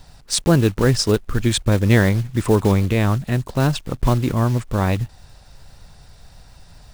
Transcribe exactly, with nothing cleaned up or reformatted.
Splendid bracelet produced by veneering before going down and clasped upon the arm of bride.